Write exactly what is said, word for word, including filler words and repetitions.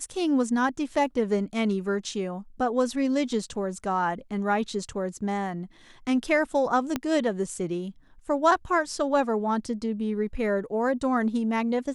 This king was not defective in any virtue, but was religious towards God and righteous towards men, and careful of the good of the city. For what part soever wanted to be repaired or adorned, he magnificently